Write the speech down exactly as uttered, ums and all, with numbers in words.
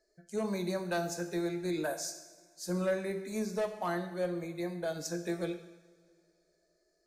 Q medium density will be less. Similarly, T is the point where medium density will